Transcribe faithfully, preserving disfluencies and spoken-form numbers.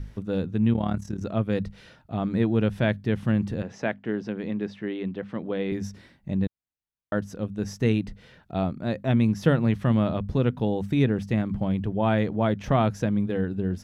the the nuances of it. Um, it would affect different uh, sectors of industry in different ways and in parts of the state. Um, I, I mean, certainly from a, a political theater standpoint, why why trucks? I mean, there there's